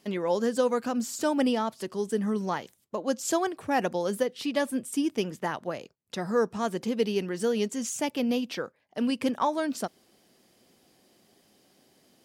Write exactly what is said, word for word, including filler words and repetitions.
Ten-year-old has overcome so many obstacles in her life, but what's so incredible is that she doesn't see things that way. To her, positivity and resilience is second nature, and we can all learn something.